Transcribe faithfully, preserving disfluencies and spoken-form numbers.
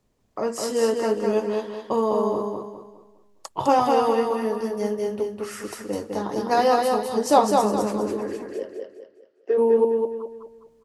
而且感觉呃。好像幼儿园的年龄都不是特别大，应该要从很小很小的时候就开始练，比如。